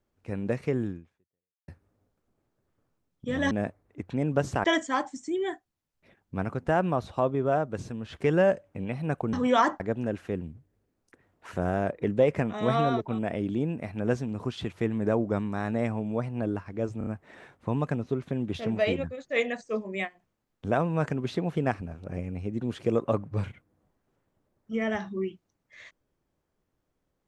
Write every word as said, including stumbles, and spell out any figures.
كان داخل. يا لهوي، احنا اتنين بس ع... ثلاث ساعات في السينما؟ ما انا كنت قاعد مع صحابي بقى، بس المشكلة ان احنا كنا هو قعدت. عجبنا الفيلم، فالباقي كان، واحنا اللي اه. كنا قايلين احنا لازم نخش الفيلم ده وجمعناهم واحنا اللي حجزنا، فهم كانوا طول الفيلم بيشتموا فالباقيين ما فينا. كانوش طايقين نفسهم يعني؟ لا، هم كانوا بيشتموا فينا احنا، يعني هي دي المشكلة الأكبر. يا لهوي.